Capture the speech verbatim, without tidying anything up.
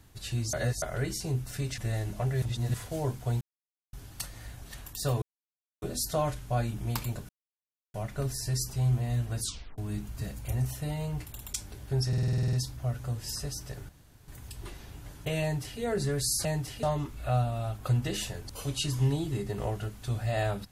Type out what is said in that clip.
which is a recent feature in Unreal Engine four point oh. So let's start by making a particle system, and let's go with anything. Open this particle system, and here there's and some uh, conditions which is needed in order to have